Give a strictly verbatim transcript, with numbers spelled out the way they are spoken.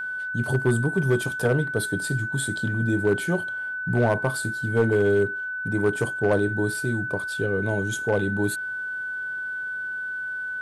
Ils proposent beaucoup de voitures thermiques parce que tu sais, du coup, ceux qui louent des voitures, bon, à part ceux qui veulent euh, des voitures pour aller bosser ou partir, euh, non, juste pour aller bosser.